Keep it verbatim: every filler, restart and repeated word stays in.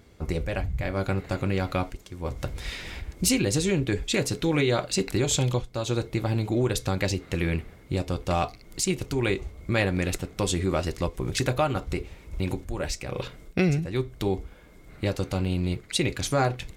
tien peräkkäin vai kannattaako ne jakaa pitkin vuotta. Niin silleen se syntyi, sieltä se tuli ja sitten jossain kohtaa se otettiin vähän niin kuin uudestaan käsittelyyn ja tota, siitä tuli meidän mielestä tosi hyvä sitten loppuun. Sitä kannatti niin kuin pureskella, mm-hmm. sitä juttua. Ja tota niin, niin Cynical Sword